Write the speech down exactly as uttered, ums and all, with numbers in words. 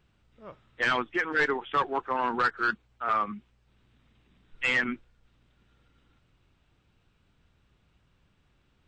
Oh. And I was getting ready to start working on a record, um, and